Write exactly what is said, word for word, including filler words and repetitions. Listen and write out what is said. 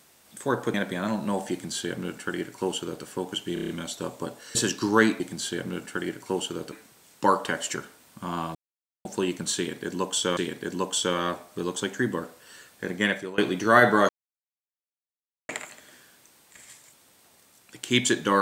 before I put the canopy on, I don't know if you can see it. I'm going to try to get it closer that the focus be messed up, but this is great. You can see it. I'm going to try to get it closer that the bark texture. Um, hopefully you can see it. It looks, uh, it. It looks, uh, it looks like tree bark. And again, if you lightly dry brush, it keeps it dark.